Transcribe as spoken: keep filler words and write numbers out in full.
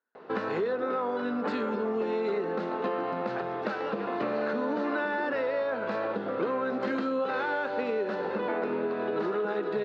Headlong into the wind, cool night air blowing through our head, moonlight day.